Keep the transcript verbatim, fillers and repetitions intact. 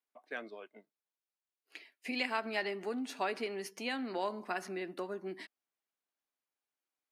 abklären sollten. Viele haben ja den Wunsch, heute investieren, morgen quasi mit dem doppelten